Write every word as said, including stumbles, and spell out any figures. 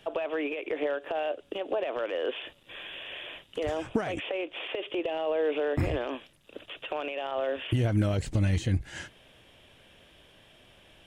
however you get your hair cut, whatever it is. You know, right. Like say it's fifty dollars or, you know, it's twenty dollars. You have no explanation.